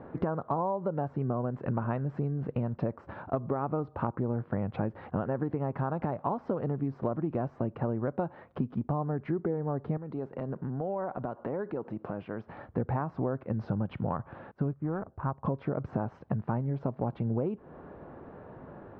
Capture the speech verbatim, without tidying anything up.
Break down all the messy moments and behind-the-scenes antics of Bravo's popular franchise. And on Everything Iconic, I also interview celebrity guests like Kelly Ripa, Keke Palmer, Drew Barrymore, Cameron Diaz, and more about their guilty pleasures, their past work, and so much more. So if you're pop culture obsessed and find yourself watching way